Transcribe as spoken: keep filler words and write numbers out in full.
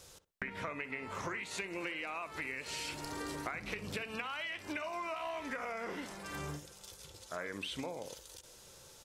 Becoming increasingly obvious. I can deny it no longer. I am small.